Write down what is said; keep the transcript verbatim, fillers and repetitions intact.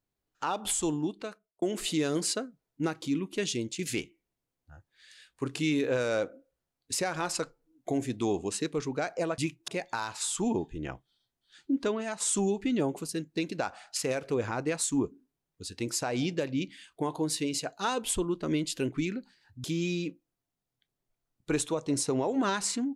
absoluta confiança naquilo que a gente vê. Tá? Porque uh, se a raça convidou você para julgar, ela diz que é a sua opinião. Então é a sua opinião que você tem que dar. Certo ou errado é a sua. Você tem que sair dali com a consciência absolutamente tranquila, que prestou atenção ao máximo